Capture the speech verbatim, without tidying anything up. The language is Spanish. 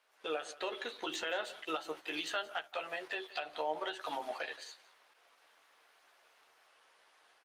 Las torques pulseras las utilizan actualmente tanto hombres como mujeres.